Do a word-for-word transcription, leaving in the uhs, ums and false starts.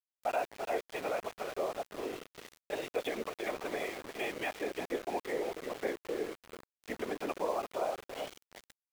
para, para ver la demás para toda la, la situación, porque realmente me, me, me hace sentir como que, no sé, que simplemente no puedo avanzar.